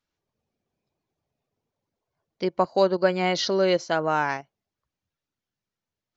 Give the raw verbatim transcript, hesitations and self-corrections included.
ты походу гоняешь лысого